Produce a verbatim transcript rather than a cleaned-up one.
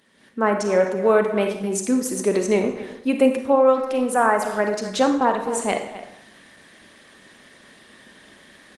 My dear, at the word of making his goose as good as new, you'd think the poor old king's eyes were ready to jump out of his head.